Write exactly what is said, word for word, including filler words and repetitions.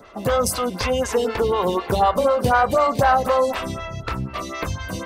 Goes to Jason, go gobble, gobble, gobble.